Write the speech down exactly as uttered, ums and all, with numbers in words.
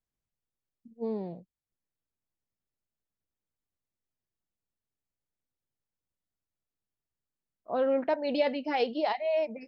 हम्म। और उल्टा मीडिया दिखाएगी, अरे देख